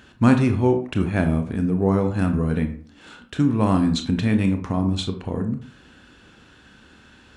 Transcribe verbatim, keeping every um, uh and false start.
might he hope to have in the royal handwriting two lines containing a promise of pardon?